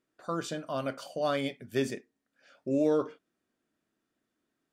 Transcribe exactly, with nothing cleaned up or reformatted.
person on a client visit, or